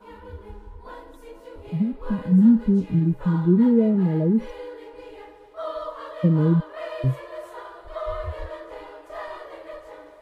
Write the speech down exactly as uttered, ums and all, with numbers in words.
Hapa mtu alichaguliwa na rais